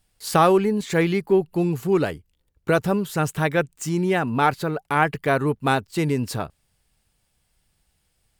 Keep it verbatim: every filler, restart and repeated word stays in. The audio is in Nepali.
साओलिन शैलीको कुङ फूलाई प्रथम संस्थागत चिनियाँ मार्सल आर्टका रूपमा चिनिन्छ।